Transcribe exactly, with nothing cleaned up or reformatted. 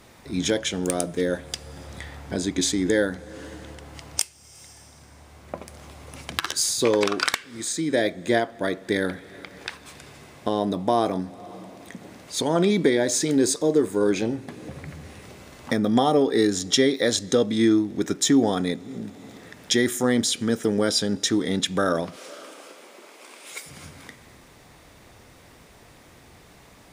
ejection rod there. As you can see there. So you see that gap right there on the bottom. So on eBay I seen this other version, and the model is J S W with a two on it. J-frame Smith and Wesson two inch barrel.